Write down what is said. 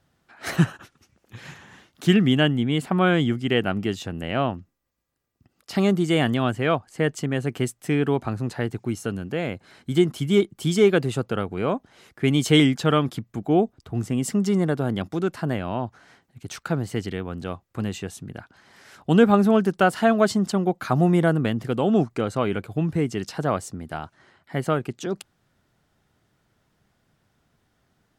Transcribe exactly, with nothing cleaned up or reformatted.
길미나님이 삼월 육일에 남겨주셨네요. 창현 디제이 안녕하세요. 새 아침에서 게스트로 방송 잘 듣고 있었는데 이젠 디제이가 되셨더라고요. 괜히 제 일처럼 기쁘고 동생이 승진이라도 한 양 뿌듯하네요. 이렇게 축하 메시지를 먼저 보내주셨습니다. 오늘 방송을 듣다 사연과 신청곡 가뭄이라는 멘트가 너무 웃겨서 이렇게 홈페이지를 찾아왔습니다. 해서 이렇게 쭉